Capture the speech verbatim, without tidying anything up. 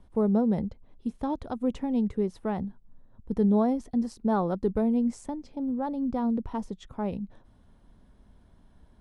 For a moment he thought of returning to his friend, but the noise and the smell of the burning sent him running down the passage crying,